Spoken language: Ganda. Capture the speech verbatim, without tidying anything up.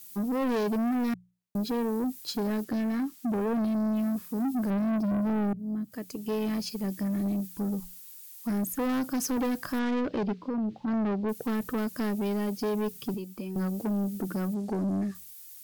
Obuli erimu njeru, kiragala, bbulu n'emmyufu nga langi enjeru mu makkati g'eya kiragala ne bbulu. Wansi w'akasolya kaayo eriko omukondo ogukwatwako abeera gyebikkiridde nga gwo muddugavu gwonna.